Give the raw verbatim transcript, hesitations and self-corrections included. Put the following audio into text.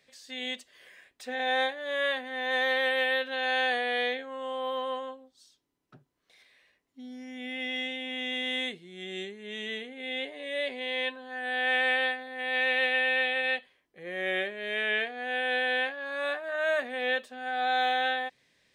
Exit te Deus. In